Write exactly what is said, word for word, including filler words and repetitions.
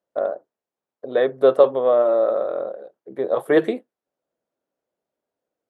آآ اللعيب ده طب ج أفريقي؟